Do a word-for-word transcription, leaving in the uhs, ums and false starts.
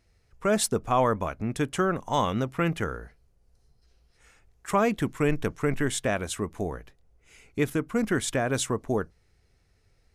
Press the power button to turn on the printer. Try to print a printer status report. If the printer status report